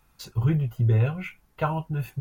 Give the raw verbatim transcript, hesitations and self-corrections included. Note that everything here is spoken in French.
rue du Thiberge, quarante-neuf